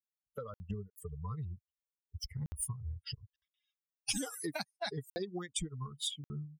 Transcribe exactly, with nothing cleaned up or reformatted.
that I'm doing it for the money. It's kind of fun, actually. Yeah, if, if they went to an emergency room